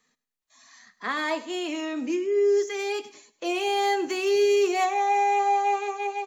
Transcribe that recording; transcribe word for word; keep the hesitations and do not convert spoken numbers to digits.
I hear music in the air.